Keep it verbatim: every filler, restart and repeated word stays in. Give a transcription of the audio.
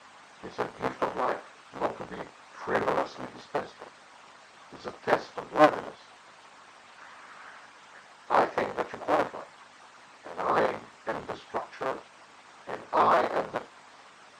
It's a gift of life, not to be frivolously dispensed with. It's a test of worthiness. I think that you qualify, and I am the structure, and I am the